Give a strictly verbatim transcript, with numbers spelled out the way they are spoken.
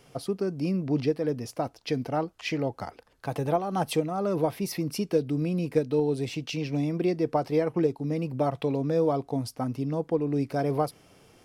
la sută din bugetele de stat, central și local. Catedrala Națională va fi sfințită duminică douăzeci și cinci noiembrie de Patriarhul Ecumenic Bartolomeu al Constantinopolului, care va